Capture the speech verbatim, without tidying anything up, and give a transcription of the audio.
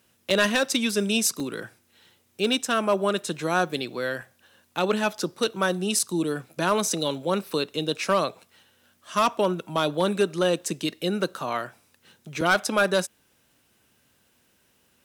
And I had to use a knee scooter. Anytime I wanted to drive anywhere, I would have to put my knee scooter balancing on one foot in the trunk, hop on my one good leg to get in the car, drive to my destination.